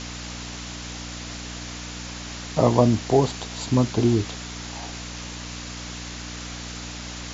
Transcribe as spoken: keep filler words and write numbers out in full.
аванпост смотреть